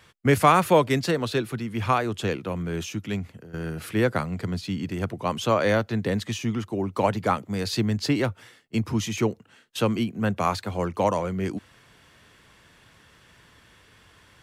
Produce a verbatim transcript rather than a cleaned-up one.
Med fare for at gentage mig selv, fordi vi har jo talt om øh, cykling øh, flere gange, kan man sige, i det her program, så er den danske cykelskole godt i gang med at cementere en position, som en, man bare skal holde godt øje med.